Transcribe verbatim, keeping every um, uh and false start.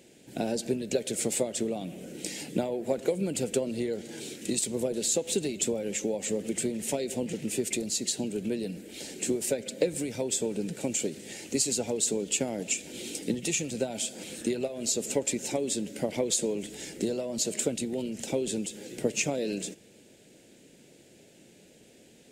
uh, has been neglected for far too long. Now, what government have done here is to provide a subsidy to Irish Water of between five hundred fifty and six hundred million to affect every household in the country. This is a household charge. In addition to that, the allowance of thirty thousand per household, the allowance of twenty-one thousand per child.